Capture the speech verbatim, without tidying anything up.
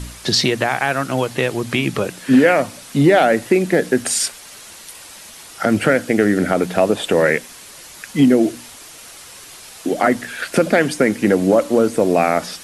to see it. I don't know what that would be, but yeah, yeah, I think it's. I'm trying to think of even how to tell the story. You know, I sometimes think, you know, what was the last